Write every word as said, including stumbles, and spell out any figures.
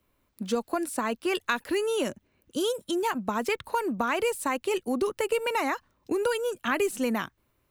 ᱡᱚᱠᱷᱚᱱ ᱥᱟᱭᱠᱮᱞ ᱟᱹᱠᱷᱨᱤᱧᱤᱭᱟᱹ ᱤᱧ ᱤᱧᱟᱹᱜ ᱵᱟᱡᱮᱴ ᱠᱷᱚᱱ ᱵᱟᱭᱨᱮ ᱥᱟᱭᱠᱮᱞ ᱩᱫᱩᱜ ᱛᱮᱜᱮ ᱢᱮᱱᱟᱭᱟ ᱩᱱᱫᱚ ᱤᱧᱤᱧ ᱟᱹᱲᱤᱥ ᱞᱮᱱᱟ ᱾